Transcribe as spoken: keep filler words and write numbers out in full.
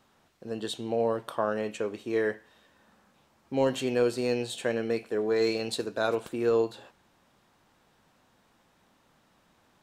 And then just more carnage over here. More Geonosians trying to make their way into the battlefield.